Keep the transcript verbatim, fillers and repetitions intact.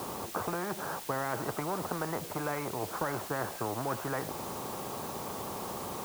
clue, whereas if we want to manipulate or process or modulate